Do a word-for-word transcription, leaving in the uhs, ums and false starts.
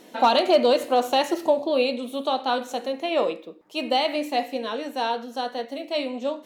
quarenta e dois processos concluídos do total de setenta e oito, que devem ser finalizados até trinta e um de outubro.